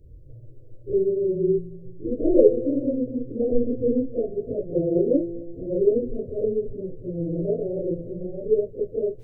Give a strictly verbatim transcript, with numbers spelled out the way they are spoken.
Então, eu tenho uma diferença de trabalho, aí eu trabalho com a namorada, com a namorada, e as pessoas